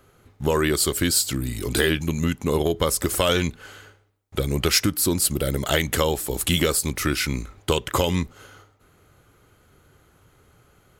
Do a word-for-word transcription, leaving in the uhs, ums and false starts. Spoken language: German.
Warriors of History und Helden und Mythen Europas gefallen, dann unterstütze uns mit einem Einkauf auf gigas nutrition punkt com.